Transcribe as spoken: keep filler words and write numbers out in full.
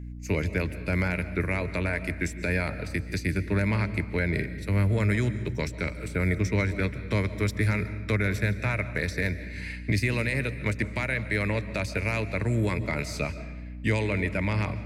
suositeltu tai määrätty rautalääkitystä ja sitten siitä tulee mahakipuja, niin se on vähän huono juttu, koska se on niin kuin suositeltu toivottavasti ihan todelliseen tarpeeseen. Niin silloin ehdottomasti parempi on ottaa se rauta ruuan kanssa, jolloin niitä maha